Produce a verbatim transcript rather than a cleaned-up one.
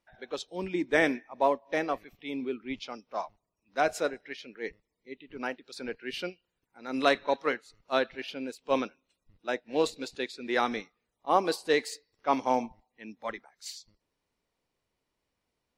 because only then about ten or fifteen will reach on top. That's our attrition rate, eighty to ninety percent attrition. And unlike corporates, our attrition is permanent. Like most mistakes in the army, our mistakes come home in body bags.